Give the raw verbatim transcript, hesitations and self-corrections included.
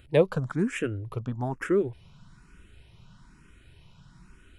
No conclusion could be more true.